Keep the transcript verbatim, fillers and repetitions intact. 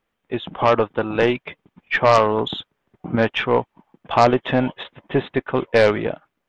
is part of the Lake Charles Metropolitan Statistical Area.